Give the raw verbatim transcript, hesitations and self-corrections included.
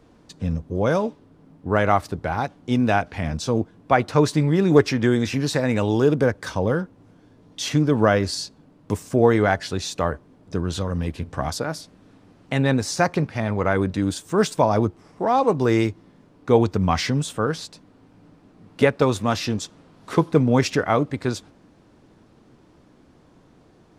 in oil right off the bat in that pan. So by toasting, really what you're doing is you're just adding a little bit of color to the rice before you actually start the risotto making process. And then the second pan, what I would do is, first of all, I would probably go with the mushrooms first. Get those mushrooms, cook the moisture out, because